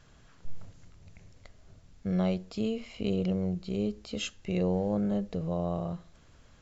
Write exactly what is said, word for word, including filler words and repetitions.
найти фильм дети шпионы два